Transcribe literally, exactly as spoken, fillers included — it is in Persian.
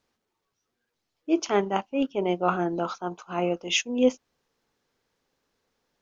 یه چند دفعه‌ای که نگاه انداختم تو حیاطشون یه